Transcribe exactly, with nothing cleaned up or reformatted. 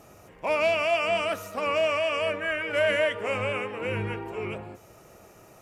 Asta nelle gambe